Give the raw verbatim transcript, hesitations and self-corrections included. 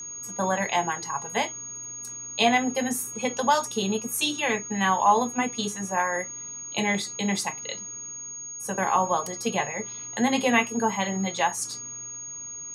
with the letter M on top of it. And I'm going to hit the weld key, and you can see here now all of my pieces are inter intersected. So they're all welded together. And then again, I can go ahead and adjust